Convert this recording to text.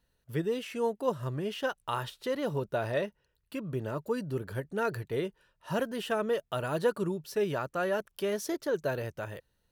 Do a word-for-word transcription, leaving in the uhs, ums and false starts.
विदेशियों को हमेशा आश्चर्य होता है कि बिना कोई दुर्घटना घटे हर दिशा में अराजक रूप से यातायात कैसे चलता रहता है।